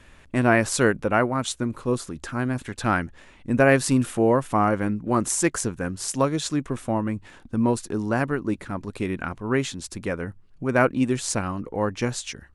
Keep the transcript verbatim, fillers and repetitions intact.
And I assert that I watched them closely time after time, in that I have seen four, five, and once six of them sluggishly performing the most elaborately complicated operations together, without either sound or gesture.